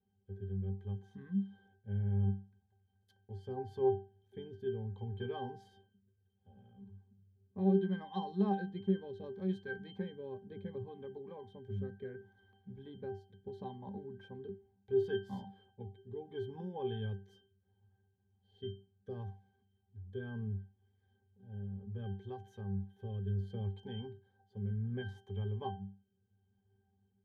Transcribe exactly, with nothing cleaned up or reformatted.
till din webbplats. Mm. Eh, och sen så finns det ju då en konkurrens. Eh, ja, du menar alla, det kan ju vara så att, ja just det, vi kan ju vara, det kan ju vara hundra bolag som försöker bli bäst på samma ord som du. Precis. Ja. Och Googles mål är att hitta den eh, webbplatsen för din sökning som är mest relevant.